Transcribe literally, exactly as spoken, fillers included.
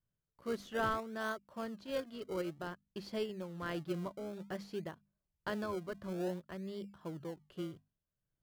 ꯈꯨꯁꯔꯥꯎꯅ ꯈꯣꯟꯖꯦꯜꯒꯤ ꯑꯣꯏꯕ ꯏꯁꯩ ꯅꯣꯡꯃꯥꯏꯒꯤ ꯃꯑꯣꯡ ꯑꯁꯤꯗ ꯑꯅꯧꯕ ꯊꯧꯑꯣꯡ ꯑꯅꯤ ꯍꯧꯗꯣꯛꯈꯤ꯫